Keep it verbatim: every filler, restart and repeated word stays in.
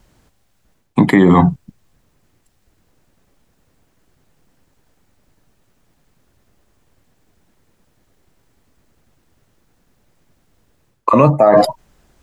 Incrível. Vou anotar aqui.